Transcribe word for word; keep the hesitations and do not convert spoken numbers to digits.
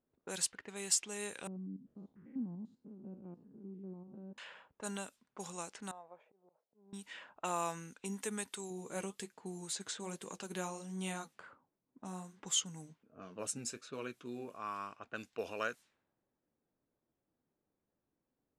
respektive jestli um, ten pohled na vaši vlastní um, intimitu, erotiku, sexualitu a tak dále nějak um, posunul. Vlastní sexualitu a, a ten pohled